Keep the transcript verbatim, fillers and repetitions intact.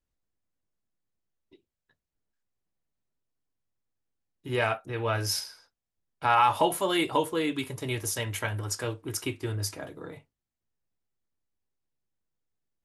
Yeah, it was. Uh, hopefully, hopefully we continue the same trend. Let's go. Let's keep doing this category.